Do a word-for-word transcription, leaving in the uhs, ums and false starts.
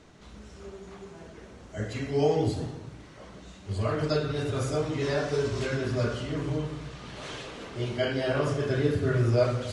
Artigo onze. Os órgãos da administração direta do Poder Legislativo encaminharão à Secretaria de Supervisão